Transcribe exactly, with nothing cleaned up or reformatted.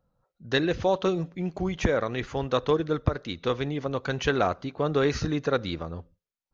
Delle foto in cui c'erano i fondatori del partito venivano cancellati quando essi li tradivano.